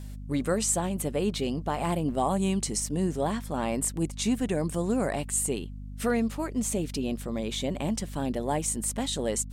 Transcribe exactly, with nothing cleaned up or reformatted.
Reverse signs of aging by adding volume to smooth laugh lines with Juvederm Volure X C. For important safety information and to find a licensed specialist,